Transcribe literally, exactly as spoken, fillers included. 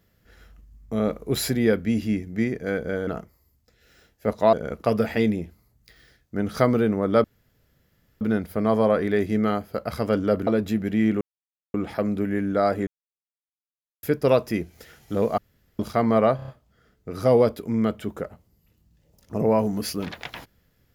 أسري به ب نعم فقال قدحين من خمر ولبن فنظر إليهما فأخذ اللبن. قال جبريل الحمد لله فطرتي لو أخذ الخمر غوت أمتك. رواه مسلم.